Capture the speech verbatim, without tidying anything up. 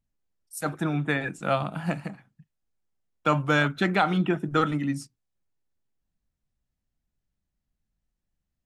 السبت الممتاز اه. طب بتشجع مين كده في الدوري الانجليزي؟